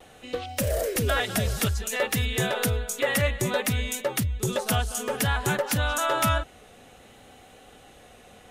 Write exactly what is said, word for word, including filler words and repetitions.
नहीं सोचने दिया के गोरी तू ससुरा